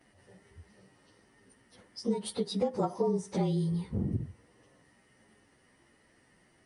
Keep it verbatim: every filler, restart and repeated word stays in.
Значит, у тебя плохое настроение.